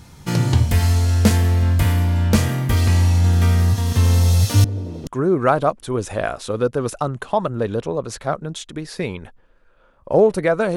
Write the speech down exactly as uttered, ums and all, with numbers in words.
Grew right up to his hair, so that there was uncommonly little of his countenance to be seen. Altogether